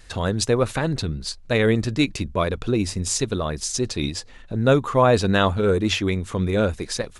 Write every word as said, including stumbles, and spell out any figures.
Times there were phantoms. They are interdicted by the police in civilized cities, and no cries are now heard issuing from the earth except